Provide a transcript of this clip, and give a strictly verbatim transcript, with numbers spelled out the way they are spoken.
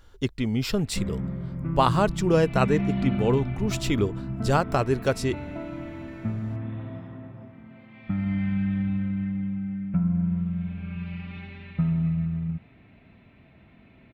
একটি মিশন ছিল। পাহাড়চূড়ায় তাদের একটি বড় ক্রুশ ছিল যা তাদের কাছে